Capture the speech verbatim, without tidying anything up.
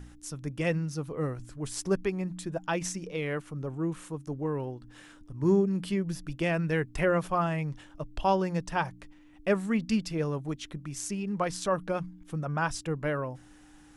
of the gens of earth were slipping into the icy air from the roof of the world. The moon cubes began their terrifying, appalling attack, every detail of which could be seen by Sarka from the master barrel.